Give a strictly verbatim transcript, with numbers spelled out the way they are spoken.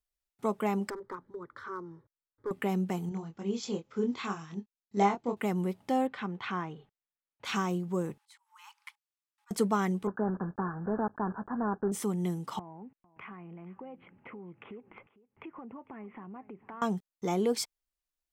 โปรแกรมกำกับหมวดคำโปรแกรมแบ่งหน่วยปริเฉดพื้นฐานและโปรแกรมเวกเตอร์คำไทย Thai Word to Vec ปัจจุบันโปรแกรมต่างๆได้รับการพัฒนาเป็นส่วนหนึ่งของ Thai Language Toolkit ที่คนทั่วไปสามารถติดตั้งและเลือก